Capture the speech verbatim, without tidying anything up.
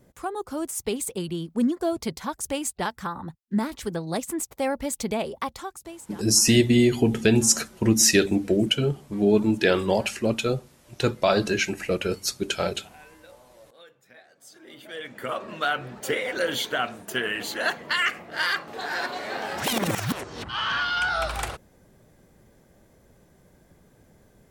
Promo code space eighty when you go to Talkspace dot com. Match with a licensed therapist today at Talkspace dot com. Severodvinsk produzierten Boote wurden der Nordflotte und der Baltischen Flotte zugeteilt. Hallo und herzlich willkommen am Telestammtisch.